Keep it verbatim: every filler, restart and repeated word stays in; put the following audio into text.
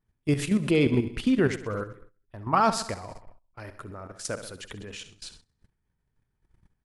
If you gave me Petersburg and Moscow, I could not accept such conditions.